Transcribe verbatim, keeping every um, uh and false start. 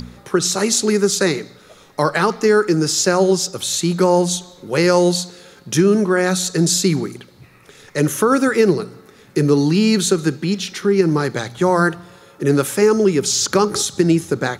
precisely the same, are out there in the cells of seagulls, whales, dune grass, and seaweed. And further inland, in the leaves of the beech tree in my backyard, and in the family of skunks beneath the back